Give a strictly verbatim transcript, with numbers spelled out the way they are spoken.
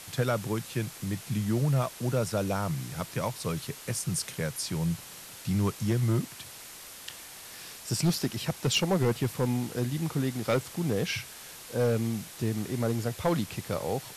Tellerbrötchen mit Liona oder Salami. Habt ihr auch solche Essenskreationen, die nur ihr mögt? Das ist lustig, ich habe das schon mal gehört hier vom äh, lieben Kollegen Ralf Gunesch, ähm, dem ehemaligen Sankt Pauli-Kicker auch.